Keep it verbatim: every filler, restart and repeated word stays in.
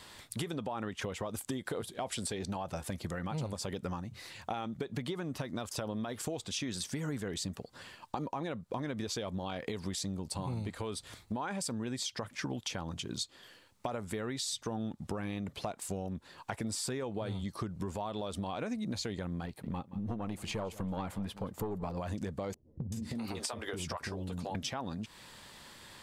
given the binary choice, right, the, the option C is neither, thank you very much, mm. unless I get the money. Um, but, but given taking that off the table and make forced to choose, it's very, very simple. I'm, I'm going to I'm going to be the C E O of Myer every single time mm. because Myer has some really structural challenges, but a very strong brand platform. I can see a way mm. you could revitalise Myer. I don't think you're necessarily going to make more money for Shells from Myer from this point forward, by the way. I think they're both in some degree of structural decline and challenge.